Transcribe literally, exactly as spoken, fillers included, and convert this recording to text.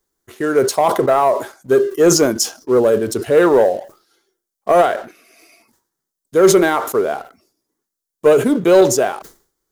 here to talk about that isn't related to payroll? All right, there's an app for that. But who builds apps?